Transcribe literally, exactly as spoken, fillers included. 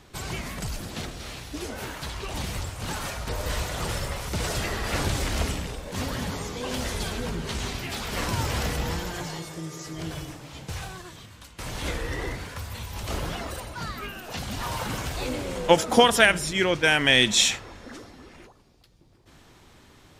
Of course I have zero damage.